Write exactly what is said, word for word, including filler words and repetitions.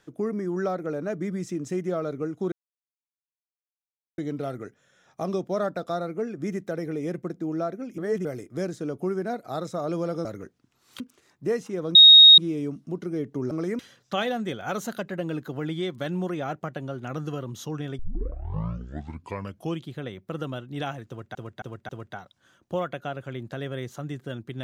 குழுமியுள்ளார்கள் என பிபிசியின் செய்தியாளர்கள் கூறுகின்றார்கள். அங்கு போராட்டக்காரர்கள் வீதி தடைகளை ஏற்படுத்தியுள்ளார்கள். இவைகளை வேறு சில குழுவினர் அரசு அலுவலகர்கள் தேசிய வங்கியையும் முற்றுகையிட்டுள்ளார்களையும். தாய்லாந்தில் அரச கட்டிடங்களுக்கு வெளியே வன்முறை ஆர்ப்பாட்டங்கள் நடந்து வரும் சூழ்நிலை கோரிக்கைகளை பிரதமர் நிராகரித்து விட்டார். போராட்டக்காரர்களின் தலைவரை சந்தித்ததன் பின்னர்